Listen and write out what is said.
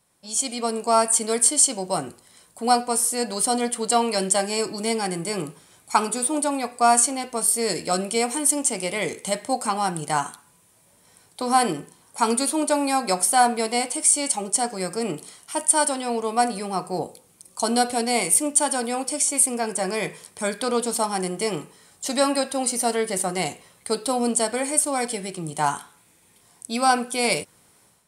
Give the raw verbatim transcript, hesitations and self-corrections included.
이십이 번과 진월 칠십오 번, 공항버스 노선을 조정 연장해 운행하는 등 광주 송정역과 시내버스 연계 환승 체계를 대폭 강화합니다. 또한 광주 송정역 역사 안면의 택시 정차구역은 하차 전용으로만 이용하고 건너편에 승차 전용 택시 승강장을 별도로 조성하는 등 주변 교통시설을 개선해 교통 혼잡을 해소할 계획입니다. 이와 함께